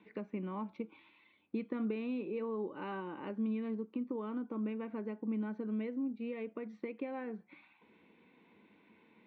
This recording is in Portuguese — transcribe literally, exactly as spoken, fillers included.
fica sem norte. E também eu, a, as meninas do quinto ano também vai fazer a culminância no mesmo dia. Aí pode ser que elas